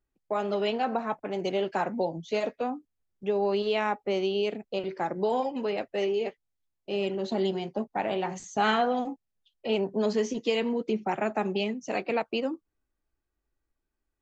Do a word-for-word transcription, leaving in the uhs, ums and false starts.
cuando vengas vas a prender el carbón, ¿cierto? Yo voy a pedir el carbón, voy a pedir eh, los alimentos para el asado. Eh, no sé si quieren butifarra también. ¿Será que la pido?